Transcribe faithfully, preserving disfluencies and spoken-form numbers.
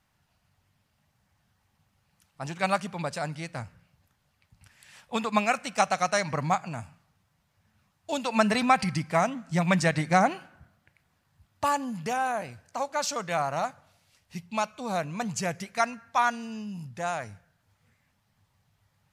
Lanjutkan lagi pembacaan kita. Untuk mengerti kata-kata yang bermakna. Untuk menerima didikan yang menjadikan pandai. Tahukah saudara, hikmat Tuhan menjadikan pandai.